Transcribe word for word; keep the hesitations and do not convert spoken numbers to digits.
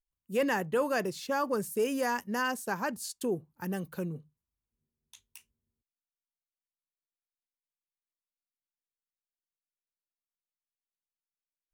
yana daura da shagon sayayya na Sahad Store a nan Kano.